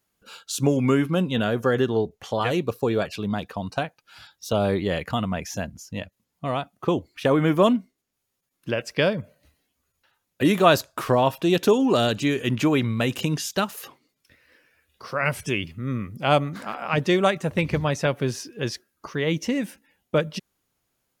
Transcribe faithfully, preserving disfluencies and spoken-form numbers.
small movement, you know, very little play yep. before you actually make contact. So, yeah, it kind of makes sense. Yeah. All right, cool. Shall we move on? Let's go. Are you guys crafty at all? Uh, do you enjoy making stuff? Crafty. Hmm. Um, I do like to think of myself as, as creative, but